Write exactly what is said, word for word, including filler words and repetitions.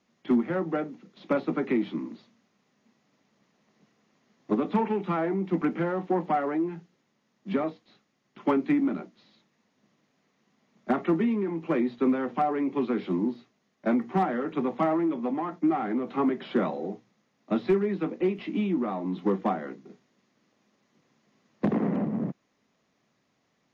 to hairbreadth specifications. The total time to prepare for firing, just twenty minutes. After being emplaced in their firing positions, and prior to the firing of the Mark nine atomic shell, a series of H E rounds were fired.